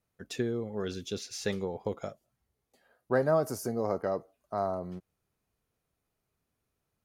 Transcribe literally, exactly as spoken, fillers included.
or two, or is it just a single hookup? Right now it's a single hookup. Um,